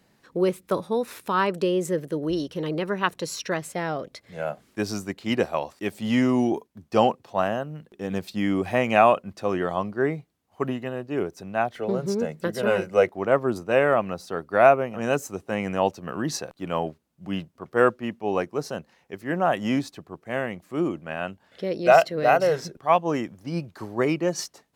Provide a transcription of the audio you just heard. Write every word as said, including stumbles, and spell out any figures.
with the whole five days of the week, and I never have to stress out. Yeah, this is the key to health. If you don't plan, and if you hang out until you're hungry, what are you going to do? It's a natural mm-hmm, instinct. You're going right. to, like, whatever's there, I'm going to start grabbing. I mean, that's the thing in the Ultimate Reset. You know, we prepare people, like, listen, if you're not used to preparing food, man, get used that, to it. That is probably the greatest